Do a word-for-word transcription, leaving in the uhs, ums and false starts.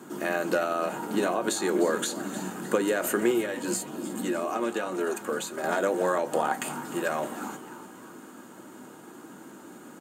and uh, you know, obviously it works. But yeah, for me, I just, you know, I'm a down-to-earth person, man. I don't wear all black, you know.